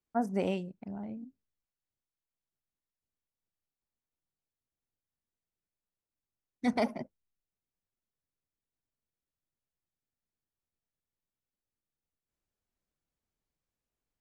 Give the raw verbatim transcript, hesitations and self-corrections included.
قصدي ايه يعني.